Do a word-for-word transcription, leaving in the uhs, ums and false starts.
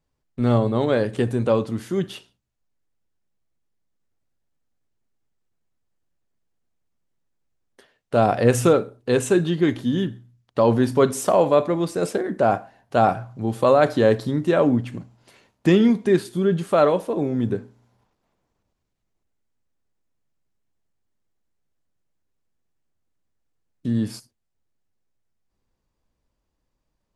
Não, não é. Quer tentar outro chute? Tá, essa essa dica aqui talvez pode salvar para você acertar. Tá, vou falar aqui, a quinta e a última. Tenho textura de farofa úmida. Isso.